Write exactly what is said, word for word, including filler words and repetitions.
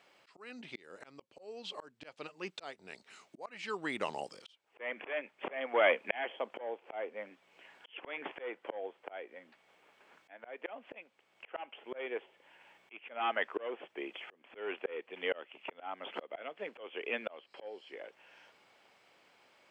trend here, and the polls are definitely tightening. What is your read on all this? Same thing, same way. National polls tightening, swing state polls tightening. And I don't think Trump's latest economic growth speech from Thursday at the New York Economics Club, I don't think those are in those polls yet.